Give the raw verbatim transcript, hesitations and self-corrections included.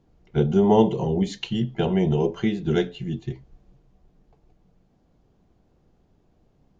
La demande en whisky permet une reprise de l'activité.